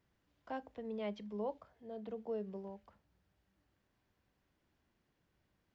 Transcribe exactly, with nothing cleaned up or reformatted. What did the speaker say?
как поменять блок на другой блок